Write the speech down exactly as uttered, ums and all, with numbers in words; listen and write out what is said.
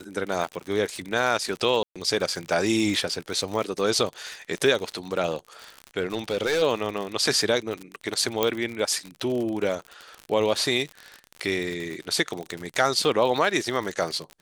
entrenadas, porque voy al gimnasio, todo, no sé, las sentadillas, el peso muerto, todo eso, estoy acostumbrado. Pero en un perreo, no, no, no sé, será no- que no sé mover bien la cintura o algo así, que no sé, como que me canso, lo hago mal y encima me canso.